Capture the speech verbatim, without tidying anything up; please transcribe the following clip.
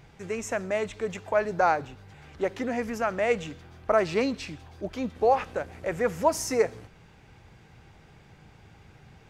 residência médica de qualidade. E aqui no Revisamed, pra gente, o que importa é ver você